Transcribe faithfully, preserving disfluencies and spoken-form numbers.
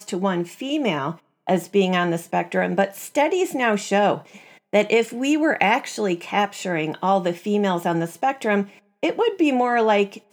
to one female as being on the spectrum, but studies now show that if we were actually capturing all the females on the spectrum, it would be more like